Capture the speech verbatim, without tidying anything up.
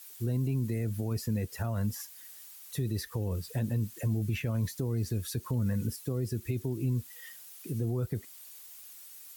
lending their voice and their talents to this cause. And, and, and we'll be showing stories of Sekun and the stories of people in the work of